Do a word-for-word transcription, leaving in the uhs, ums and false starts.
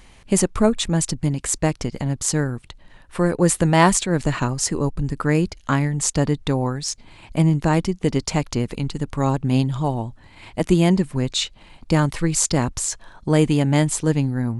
His approach must have been expected and observed, for it was the master of the house who opened the great iron-studded doors and invited the detective into the broad main hall, at the end of which, down three steps, lay the immense living room,